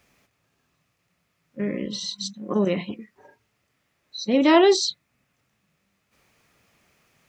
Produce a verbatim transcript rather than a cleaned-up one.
Where is system? Oh yeah, here. Save datas?